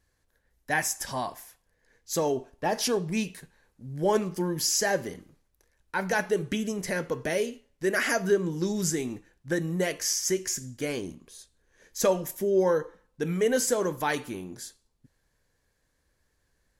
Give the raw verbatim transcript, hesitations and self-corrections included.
That's tough. So that's your week one through seven. I've got them beating Tampa Bay. Then I have them losing the next six games. So for the Minnesota Vikings,